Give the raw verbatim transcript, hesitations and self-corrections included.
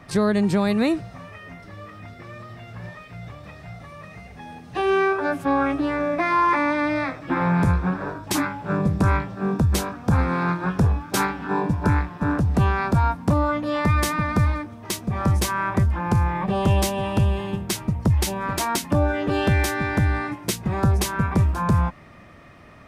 Jordan, join me.